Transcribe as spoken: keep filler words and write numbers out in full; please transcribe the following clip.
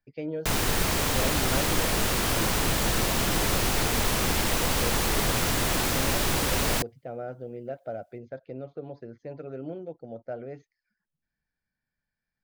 pequeños una gotita más de humildad para pensar que no somos el centro del mundo, como tal vez